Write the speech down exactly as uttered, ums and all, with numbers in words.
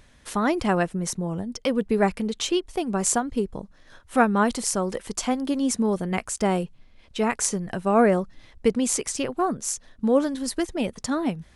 Find, however, Miss Morland, it would be reckoned a cheap thing by some people, for I might have sold it for ten guineas more the next day. Jackson, of Oriel, bid me sixty at once. Morland was with me at the time.